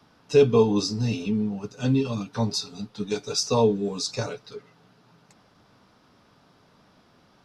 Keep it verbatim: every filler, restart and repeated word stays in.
Thibault's name with any other consonant to get a Star Wars character.